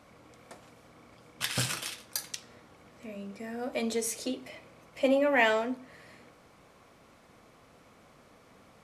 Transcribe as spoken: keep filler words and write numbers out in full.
There you go, and just keep pinning around.